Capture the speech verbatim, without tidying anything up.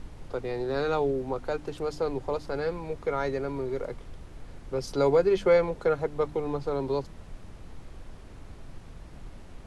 اكتر يعني، لان انا لو ما اكلتش مثلا وخلاص هنام ممكن عادي انام من غير اكل. بس لو بدري شويه ممكن احب اكل مثلا بطاطس.